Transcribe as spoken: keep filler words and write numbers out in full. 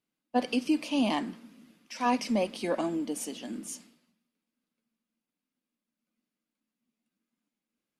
But if you can, try to make your own decisions.